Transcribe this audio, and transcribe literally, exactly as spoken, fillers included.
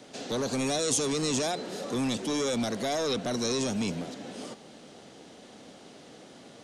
Por lo general eso viene ya con un estudio de mercado de parte de ellas mismas.